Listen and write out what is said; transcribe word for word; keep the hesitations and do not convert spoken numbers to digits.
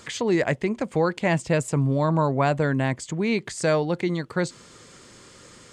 Actually, I think the forecast has some warmer weather next week. So look in your crystal